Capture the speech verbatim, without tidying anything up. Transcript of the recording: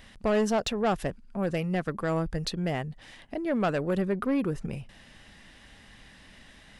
Boys ought to rough it, or they never grow up into men, and your mother would have agreed with me.